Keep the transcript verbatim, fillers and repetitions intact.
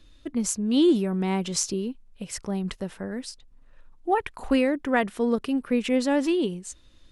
"Goodness me, your majesty," exclaimed the first. "What queer, dreadful-looking creatures are these?"